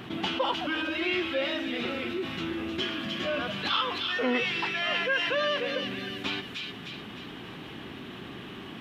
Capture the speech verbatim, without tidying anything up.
Believe in me. Don't believe in me.